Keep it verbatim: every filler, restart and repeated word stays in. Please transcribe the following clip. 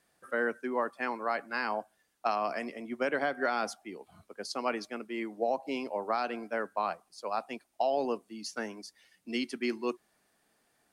thoroughfare through our town right now, uh, and, and you better have your eyes peeled because somebody's going to be walking or riding their bike. So I think all of these things need to be looked